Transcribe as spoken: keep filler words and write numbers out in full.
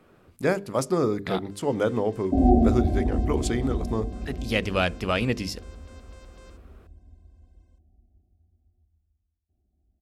Ja, det var sådan noget klokken ja. to om natten over på, hvad hed det dengang, Blå Scene eller sådan noget? Ja, det var, det var en af de